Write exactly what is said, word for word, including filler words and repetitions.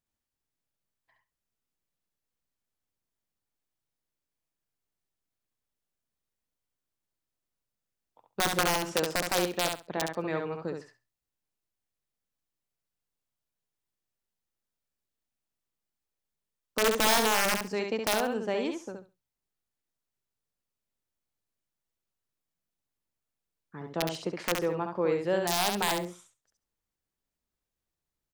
Nossa, eu só saí pra, pra comer alguma coisa. Pois é, não, ela fez oitenta anos, é isso? Ah, então acho que tem que fazer uma coisa, né? Mas